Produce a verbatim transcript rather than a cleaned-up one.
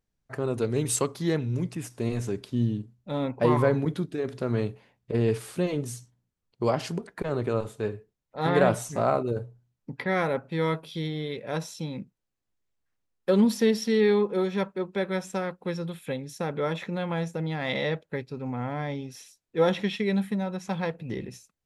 bacana também, só que é muito extensa, que Ah, aí vai qual? muito tempo também. É Friends. Eu acho bacana aquela série. Ai, Engraçada. cara, pior que, assim, eu não sei se eu, eu já eu pego essa coisa do Friends, sabe? Eu acho que não é mais da minha época e tudo mais. Eu acho que eu cheguei no final dessa hype deles.